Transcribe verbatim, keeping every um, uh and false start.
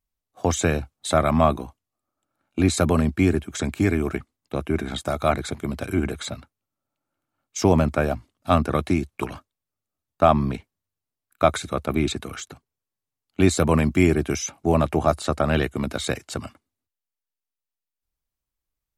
José Saramago, Lissabonin piirityksen kirjuri, tuhatyhdeksänsataakahdeksankymmentäyhdeksän. Suomentaja Antero Tiittula, tammi, kaksituhattaviisitoista. Lissabonin piiritys vuonna tuhatsataneljäkymmentäseitsemän.